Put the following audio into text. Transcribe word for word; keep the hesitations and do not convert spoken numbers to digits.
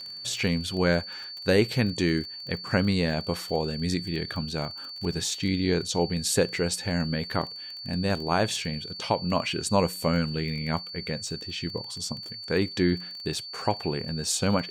streams where they can do a premiere before their music video comes out with a studio that's all been set, dressed, hair and makeup, and their live streams are top notch. It's not a phone leaning up against a tissue box or something. They do this properly, and there's so much